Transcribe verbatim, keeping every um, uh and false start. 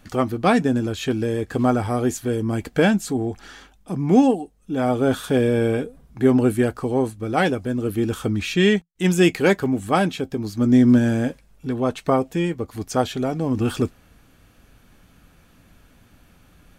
טראמפ וביידן, אלא של קמאלה האריס ומייק פנס. הוא אמור לערך ביום רביעי הקרוב בלילה, בין רביעי לחמישי. אם זה יקרה, כמובן שאתם מוזמנים לוואץ' פארטי בקבוצה שלנו, המדריך